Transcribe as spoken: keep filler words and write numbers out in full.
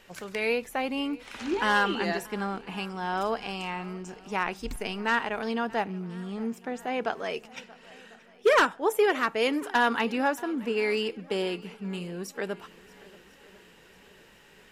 Also very exciting. Um, I'm just going to hang low. And, yeah, I keep saying that. I don't really know what that means per se, but, like, yeah, we'll see what happens. Um, I do have some very big news for the